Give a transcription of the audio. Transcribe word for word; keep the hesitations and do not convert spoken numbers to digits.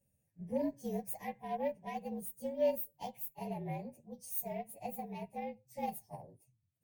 Boom tubes are powered by the mysterious X element, which serves as a matter threshold.